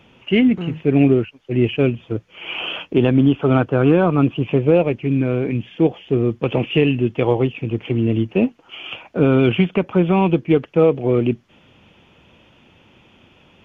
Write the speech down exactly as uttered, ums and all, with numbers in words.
qui, mmh. selon le chancelier Scholz et la ministre de l'Intérieur, Nancy Faeser, est une, une source potentielle de terrorisme et de criminalité. Euh, jusqu'à présent, depuis octobre, les